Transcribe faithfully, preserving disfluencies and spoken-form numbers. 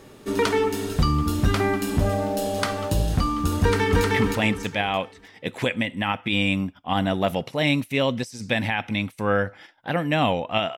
Complaints about equipment not being on a level playing field. This has been happening for, I don't know, uh,